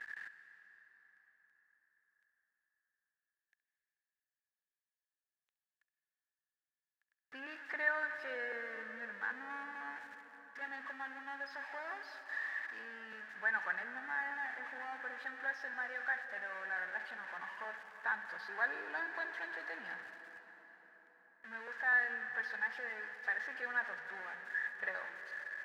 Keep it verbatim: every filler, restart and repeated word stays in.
Sí, creo que mi hermano tiene como alguno de esos juegos y bueno, con él nomás he jugado, por ejemplo, ese Mario Kart, pero la verdad es que no conozco tantos, igual lo encuentro entretenido. Me gusta el personaje de, parece que es una tortuga, creo.